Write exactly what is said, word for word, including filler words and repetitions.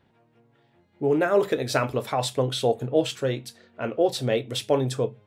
We'll now look at an example of how Splunk S O A R can orchestrate and automate responding to a